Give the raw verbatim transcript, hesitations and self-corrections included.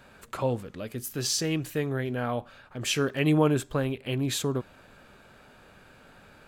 COVID. Like, it's the same thing right now. I'm sure anyone who's playing any sort of